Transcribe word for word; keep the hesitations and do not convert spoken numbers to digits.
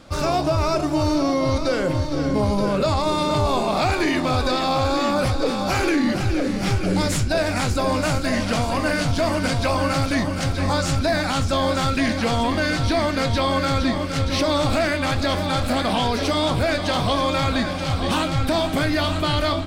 خبر بوده مولا علی مدد علی اصل از آن علی جان جان جان علی اصل از آن علی جان جان جان علی شاه نجف نه تنها شاه جهان علی حتی پیامبرم